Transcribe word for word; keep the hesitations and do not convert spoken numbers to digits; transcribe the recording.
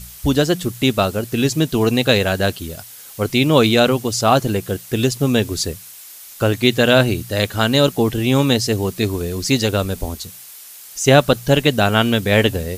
पूजा से छुट्टी पाकर तिलिस्म तोड़ने का इरादा किया और तीनों अय्यारों को साथ लेकर तिलिस्म में घुसे। कल की तरह ही तहखाने और कोठरियों में से होते हुए उसी जगह में पहुंचे। स्याह पत्थर के दालान में बैठ गए